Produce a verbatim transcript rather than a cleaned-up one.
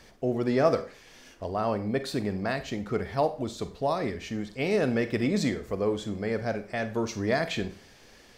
over the other. Allowing mixing and matching could help with supply issues and make it easier for those who may have had an adverse reaction